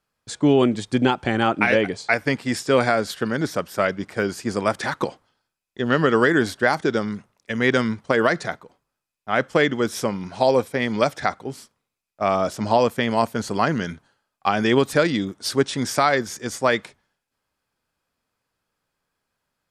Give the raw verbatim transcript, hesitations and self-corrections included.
school and just did not pan out in I, Vegas. I think he still has tremendous upside because he's a left tackle. You remember the Raiders drafted him and made him play right tackle. I played with some Hall of Fame left tackles, uh, some Hall of Fame offensive linemen, uh, and they will tell you switching sides, it's like